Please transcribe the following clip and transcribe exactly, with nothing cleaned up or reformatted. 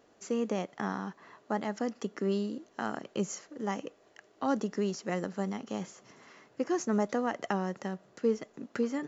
say that uh whatever degree uh is like all degree is relevant I guess because no matter what uh the prison prison